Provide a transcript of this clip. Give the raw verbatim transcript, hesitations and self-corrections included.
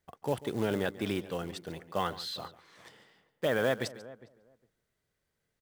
kohti unelmia tilitoimistoni kanssa. www